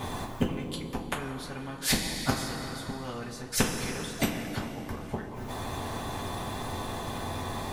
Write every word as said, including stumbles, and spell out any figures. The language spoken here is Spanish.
Un equipo puede usar máximo hasta dos jugadores extranjeros en el campo por juego.